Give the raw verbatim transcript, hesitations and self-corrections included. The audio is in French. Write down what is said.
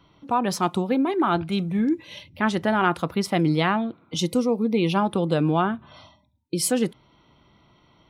Peur de s'entourer, même en début, quand j'étais dans l'entreprise familiale, j'ai toujours eu des gens autour de moi. Et ça, j'ai